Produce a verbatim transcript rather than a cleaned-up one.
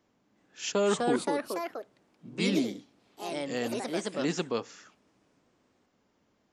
Sherwood, Sherwood, Billy, and and Elizabeth. Elizabeth.